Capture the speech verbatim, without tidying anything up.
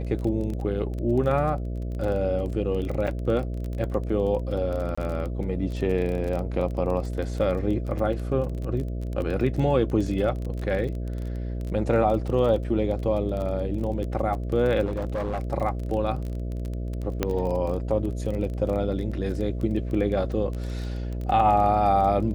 che comunque una, eh, ovvero il rap, è proprio, eh, come dice anche la parola stessa, ri- riff, ri- vabbè, ritmo e poesia, ok? Mentre l'altro è più legato al, il nome trap è legato alla trappola, proprio traduzione letterale dall'inglese, e quindi è più legato a